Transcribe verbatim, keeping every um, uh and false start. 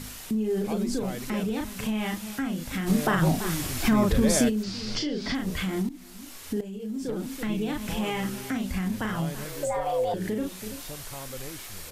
như ứng dụng i đê ép Care Ải Tháng Bảo, How to Sim Trừ Khang Tháng. Lấy ứng dụng i đê ép Care Ải Tháng Bảo ra về Việt Đức.